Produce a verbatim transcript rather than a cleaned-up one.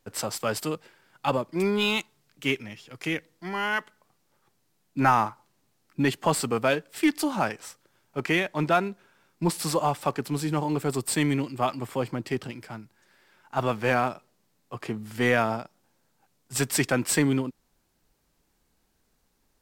hast, weißt du? Aber nee, geht nicht, okay? Na, nicht possible, weil viel zu heiß, okay? Und dann musst du so, ah oh, fuck, jetzt muss ich noch ungefähr so zehn Minuten warten, bevor ich meinen Tee trinken kann. Aber wer, okay, wer sitzt sich dann zehn Minuten